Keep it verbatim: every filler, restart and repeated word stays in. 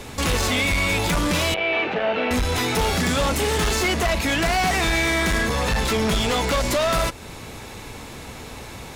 君のこと